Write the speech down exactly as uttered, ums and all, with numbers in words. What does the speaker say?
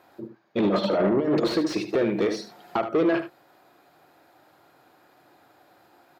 En los fragmentos existentes apenas